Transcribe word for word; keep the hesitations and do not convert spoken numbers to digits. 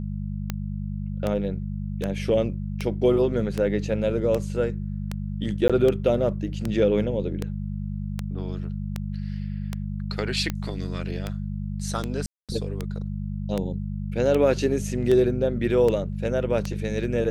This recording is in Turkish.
Aynen. Yani şu an çok gol olmuyor mesela. Geçenlerde Galatasaray ilk yarı dört tane attı. İkinci yarı oynamadı bile. Doğru. Karışık konular ya. Sen de sor bakalım. Tamam. Fenerbahçe'nin simgelerinden biri olan Fenerbahçe Feneri nerede?